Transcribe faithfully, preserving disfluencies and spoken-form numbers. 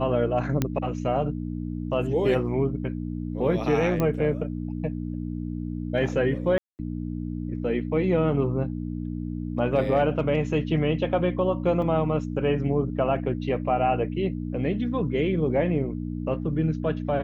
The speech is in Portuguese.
dólar lá ano passado, só de foi? ter as músicas. Foi, oh, tirei uns oitenta. Então... Mas isso aí foi. Isso aí foi anos, né? Mas é. agora também, recentemente, acabei colocando uma, umas três músicas lá que eu tinha parado aqui. Eu nem divulguei em lugar nenhum. Só subi no Spotify